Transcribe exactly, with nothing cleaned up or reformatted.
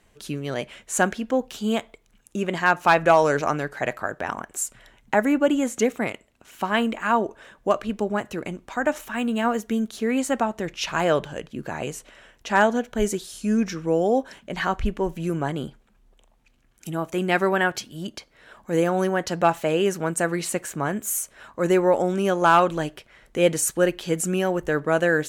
accumulate. Some people can't even have five dollars on their credit card balance. Everybody is different. Find out what people went through. And part of finding out is being curious about their childhood, you guys. Childhood plays a huge role in how people view money. You know, if they never went out to eat, or they only went to buffets once every six months, or they were only allowed, like, they had to split a kid's meal with their brother or